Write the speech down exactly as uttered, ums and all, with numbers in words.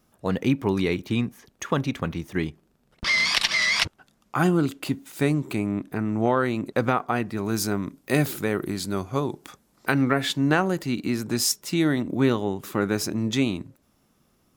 on April the eighteenth, twenty twenty-three. I will keep thinking and worrying about idealism if there is no hope, and rationality is the steering wheel for this engine.